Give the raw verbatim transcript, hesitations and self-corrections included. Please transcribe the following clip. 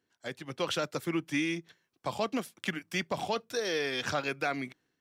הייתי בטוח שאת אפילו תהי פחות, כאילו, תהי פחות חרדה